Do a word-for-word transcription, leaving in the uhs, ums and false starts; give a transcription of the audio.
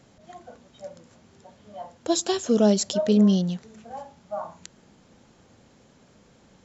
поставь уральские пельмени